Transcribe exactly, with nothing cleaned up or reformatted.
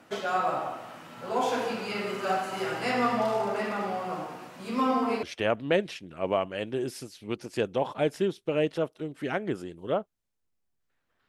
Sterben Menschen, aber am Ende ist es, wird es ja doch als Hilfsbereitschaft irgendwie angesehen, oder?